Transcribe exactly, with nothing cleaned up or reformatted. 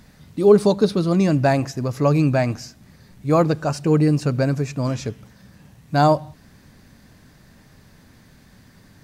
The old focus was only on banks. They were flogging banks. You're the custodians for beneficial ownership. Now,